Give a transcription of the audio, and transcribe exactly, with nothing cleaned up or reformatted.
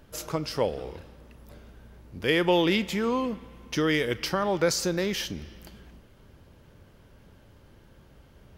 Control. They will lead you to your eternal destination.